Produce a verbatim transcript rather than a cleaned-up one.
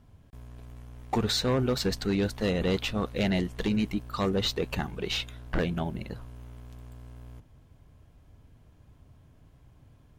Cursó los estudios de Derecho en el Trinity College de Cambridge, Reino Unido.